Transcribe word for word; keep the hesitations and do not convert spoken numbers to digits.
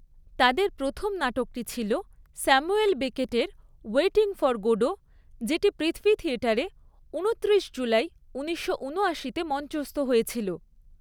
তাদের প্রথম নাটকটি ছিল স্যামুয়েল বেকেটের ওয়েটিং ফর গোডো, যেটি পৃথ্বী থিয়েটারে ঊনত্রিশ জুলাই ঊনিশশো ঊনআশিতে মঞ্চস্থ হয়েছিল।